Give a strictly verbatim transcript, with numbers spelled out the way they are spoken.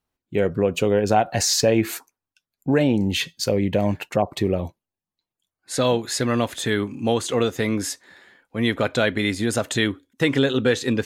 your blood sugar is at a safe range so you don't drop too low. So similar enough to most other things, when you've got diabetes, you just have to think a little bit in the